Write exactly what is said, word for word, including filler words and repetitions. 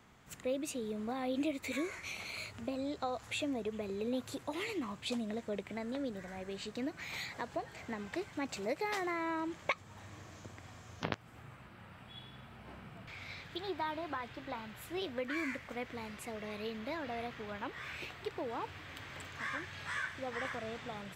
Subscribe ചെയ്യുമ്പോൾ അതിൻ്റെ അടുത്തൊരു ബെൽ ഓപ്ഷൻ വരും. ബെല്ലിലേക്ക് ഓൾ എന്ന ഓപ്ഷൻ നിങ്ങൾ കൊടുക്കണമെന്ന് ഞാൻ വിനീതമായി അപേക്ഷിക്കുന്നു. അപ്പം നമുക്ക് മറ്റുള്ളത് കാണാം. പിന്നെ ഇതാണ് ബാക്കി പ്ലാൻസ്. ഇവിടെയുണ്ട് കുറേ പ്ലാൻസ്. അവിടെ വരെ ഉണ്ട്. അവിടെ വരെ പോകണം. എനിക്ക് പോവാം. അപ്പം ഇതവിടെ കുറേ പ്ലാൻസ്